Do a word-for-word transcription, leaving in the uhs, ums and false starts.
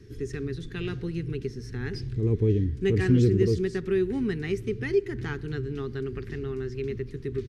Χτες αμέσως. Καλό απόγευμα και σε εσάς. Καλό απόγευμα. Να κάνω σύνδεση με τα προηγούμενα. Είστε υπέρ ή κατά του να δινόταν ο Παρθενώνας για μια τέτοιο τύπου